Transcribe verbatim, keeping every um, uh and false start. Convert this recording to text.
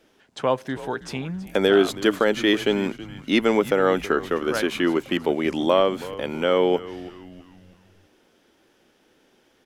twelve through fourteen. And there is differentiation even within our own church over this right. issue with people we love and know